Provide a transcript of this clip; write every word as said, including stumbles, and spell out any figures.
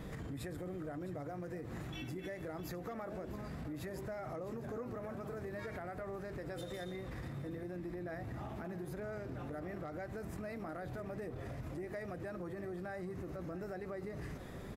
विशेष करून ग्रामीण भागामध्ये जी काही ग्रामसेवकामार्फत विशेषतः अळवणूक करून प्रमाणपत्र देण्याच्या टाळाटाळ होत आहे, त्याच्यासाठी आम्ही हे निवेदन दिलेलं आहे. आणि दुसरं, ग्रामीण भागातच नाही, महाराष्ट्रामध्ये जे काही मध्यान्ह भोजन योजना आहे ही बंद झाली पाहिजे.